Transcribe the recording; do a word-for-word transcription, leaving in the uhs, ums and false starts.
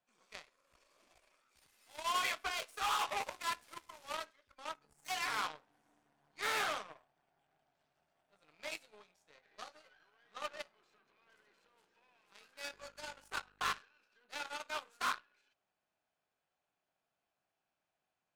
Okay. Oh, your face! Oh, got two for one. You come up and sit down. Yeah! That's an amazing wing stick. Love it. Love it. I ain't never gonna stop. Stop. Never gonna stop.